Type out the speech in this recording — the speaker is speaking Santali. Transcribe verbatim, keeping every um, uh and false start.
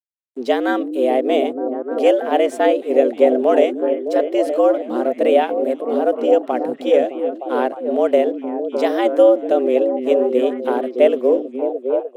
ᱡᱟᱱᱟᱢ ᱮᱭᱟᱭ ᱢᱮ ᱜᱮᱞ ᱟᱨᱮ ᱥᱟᱭ ᱤᱨᱟᱹᱞ ᱜᱮᱞ ᱢᱚᱬᱮ ᱪᱷᱚᱛᱛᱤᱥᱜᱚᱲ ᱵᱷᱟᱨᱚᱛ ᱨᱮᱭᱟᱜ ᱢᱤᱫ ᱵᱷᱟᱨᱚᱛᱤᱭᱟᱹ ᱯᱟᱴᱷᱚᱠᱤᱭᱟᱹ ᱟᱨ ᱢᱚᱰᱮᱞ ᱡᱟᱦᱟᱸᱭ ᱫᱚ ᱛᱟᱹᱢᱤᱞ, ᱦᱤᱱᱫᱤ ᱟᱨ ᱛᱮᱞᱮᱜᱩ